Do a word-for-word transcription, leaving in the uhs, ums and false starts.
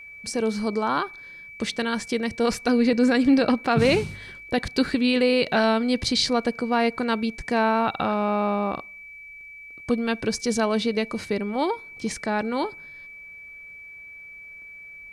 se rozhodla po čtrnácti dnech toho vztahu, že jdu za ním do Opavy, tak v tu chvíli uh, mně přišla taková jako nabídka, uh, pojďme prostě založit jako firmu, tiskárnu.